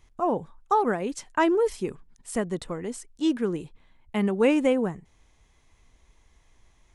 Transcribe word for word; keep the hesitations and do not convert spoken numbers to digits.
"Oh, all right, I'm with you," said the Tortoise eagerly, and away they went.